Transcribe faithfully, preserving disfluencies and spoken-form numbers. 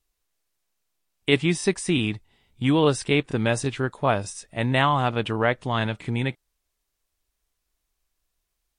If you succeed, you will escape the message requests and now have a direct line of communication.